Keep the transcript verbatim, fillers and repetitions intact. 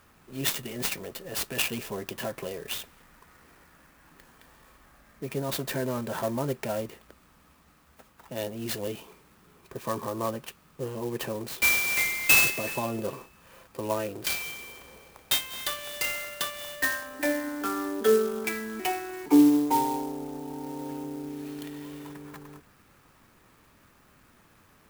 used to the instrument, especially for guitar players. We can also turn on the harmonic guide and easily perform harmonic uh, overtones just by following the, the lines.